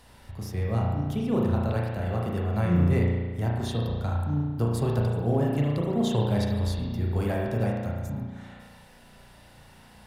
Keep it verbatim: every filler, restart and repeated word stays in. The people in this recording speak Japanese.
学生は企業で働きたいわけではないので、役所とかどそういったところ、公のところを紹介してほしいというご依頼をいただいてたんですね。